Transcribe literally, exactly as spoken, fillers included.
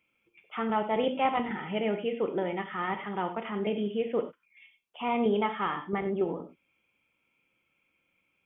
ทางเราจะรีบแก้ปัญหาให้เร็วที่สุดเลยนะคะทางเราก็ทำได้ดีที่สุดแค่นี้นะคะมันอยู่